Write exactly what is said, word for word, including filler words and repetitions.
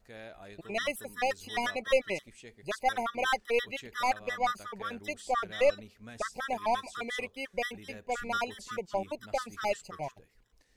a je to zhoda prakticky všech expertů. Očekáváme také růst reálných mezd, který vysoce lidé přímo pocítí na svých rozpočtech.